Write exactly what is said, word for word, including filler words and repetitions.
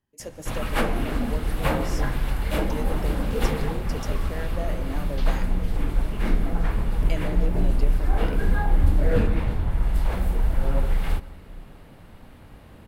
took a step away from the workforce and did what they needed to do to take care of that, and now they're back. And they're living a different way.